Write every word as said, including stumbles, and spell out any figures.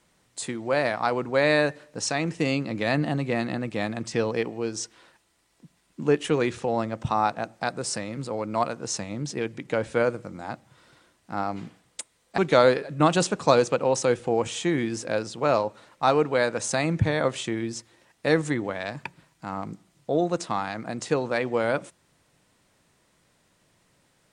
to wear. I would wear the same thing again and again and again until it was literally falling apart at, at the seams, or not at the seams. It would be, go further than that. Um, I would go not just for clothes, but also for shoes as well. I would wear the same pair of shoes everywhere, um, all the time, until they were